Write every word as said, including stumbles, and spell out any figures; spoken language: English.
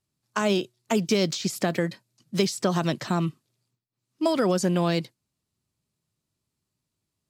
I, I did, she stuttered. They still haven't come. Mulder was annoyed.